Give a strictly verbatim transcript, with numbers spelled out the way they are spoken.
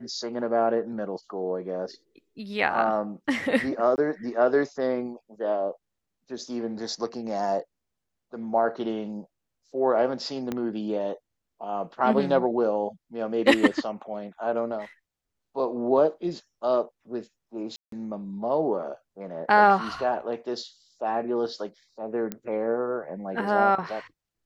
singing about it in middle school, I guess. Yeah. Um, the other the other thing that just even just looking at the marketing for, I haven't seen the movie yet. Uh, probably hmm never will. You know, maybe at some point. I don't know. But what is up with Jason Momoa in it? Like he's Oh, got like this fabulous like feathered hair and like his own. oh, That,